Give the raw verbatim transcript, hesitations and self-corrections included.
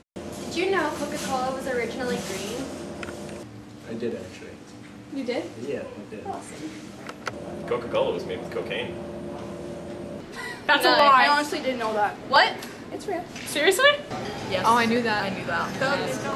Did you know Coca-Cola was originally green? I did actually. You did? Yeah, I did. Awesome. Coca-Cola was made with cocaine. That's no, a lie. I honestly didn't know that. What? It's real. Seriously? Yes. Oh, I knew that. I knew that.